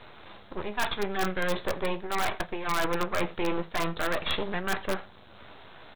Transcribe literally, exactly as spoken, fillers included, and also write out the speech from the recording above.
What you have to remember is that the light of the eye will always be in the same direction, no matter